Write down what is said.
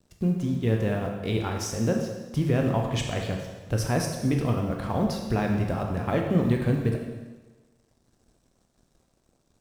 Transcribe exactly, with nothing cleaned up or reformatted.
die ihr der A I sendet, die werden auch gespeichert. Das heißt, mit eurem Account bleiben die Daten erhalten und ihr könnt mit